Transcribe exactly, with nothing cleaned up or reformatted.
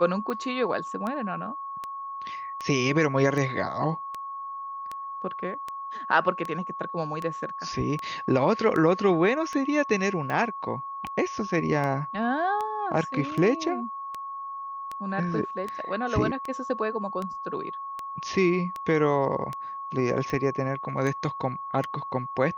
Con un cuchillo igual se mueren, ¿o no? Sí, pero muy arriesgado. ¿Por qué? Ah, porque tienes que estar como muy de cerca. Sí. Lo otro, lo otro bueno sería tener un arco. Eso sería Ah, arco y flecha. sí. Un arco y Es- flecha. Bueno, lo Sí, bueno es que eso se puede como construir. sí, pero lo ideal sería tener como de estos com- arcos compuestos